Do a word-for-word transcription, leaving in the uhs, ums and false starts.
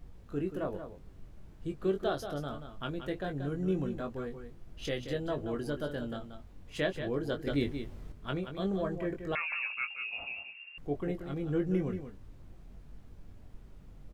करीत रावप. ही करता आसतना आमी तेका नडणी म्हणटा पळय, शेत जेन्ना व्हड जाता तेन्ना, शेत व्हड जातकीर आमी अनवॉन्टेड प्लांट, कोंकणीत आमी नडणी म्हणटा.